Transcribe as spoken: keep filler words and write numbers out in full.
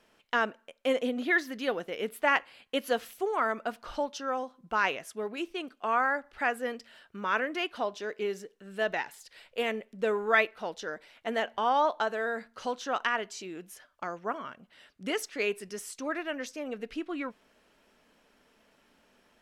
Um, and, and here's the deal with it. It's that it's a form of cultural bias where we think our present modern day culture is the best and the right culture, and that all other cultural attitudes are wrong. This creates a distorted understanding of the people you're